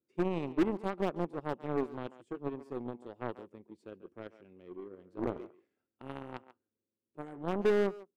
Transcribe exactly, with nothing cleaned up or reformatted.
teen, we didn't talk about mental health nearly as much. We certainly didn't say mental health. I think we said depression maybe or anxiety. Uh, but I wonder